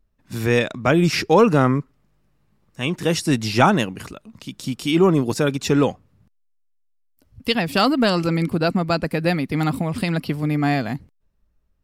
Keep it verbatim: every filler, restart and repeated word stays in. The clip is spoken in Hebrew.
ובא לי לשאול גם, האם טרש זה ז'אנר בכלל? כי, כי כאילו אני רוצה להגיד שלא. תראה, אפשר לדבר על זה מנקודת מבט אקדמית, אם אנחנו הולכים לכיוונים האלה.